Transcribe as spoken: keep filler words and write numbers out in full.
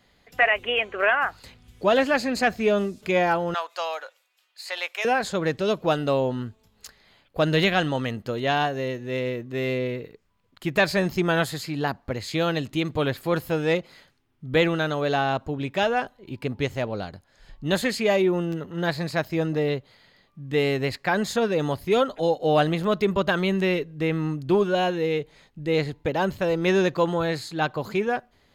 estar aquí en tu programa. ¿Cuál es la sensación que a un autor se le queda, sobre todo cuando, cuando llega el momento ya de, de, de quitarse encima, no sé si la presión, el tiempo, el esfuerzo de ver una novela publicada y que empiece a volar? No sé si hay un, una sensación de, de descanso, de emoción o, o al mismo tiempo también de, de duda, de, de esperanza, de miedo de cómo es la acogida.